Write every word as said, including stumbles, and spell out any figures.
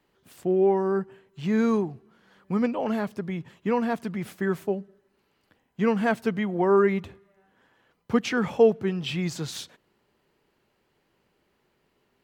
for you. Women don't have to be, you don't have to be fearful. You don't have to be worried. Put your hope in Jesus.